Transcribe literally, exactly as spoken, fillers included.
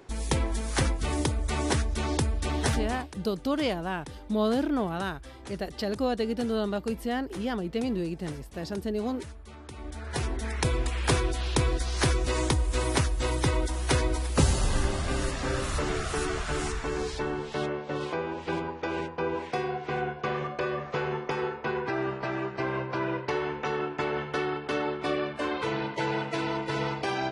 Dotorea da, modernoa da, eta txaleko bat egiten dudan bakoitzean, ia maitemindu egiten ez, eta esan zen egun,